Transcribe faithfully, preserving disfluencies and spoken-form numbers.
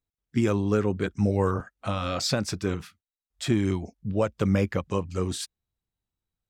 be a little bit more uh, sensitive to what the makeup of those